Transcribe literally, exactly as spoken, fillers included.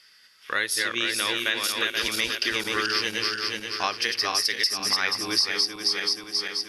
Bryce, yeah, Bryce, no offense, but can you make your version object and stick it to my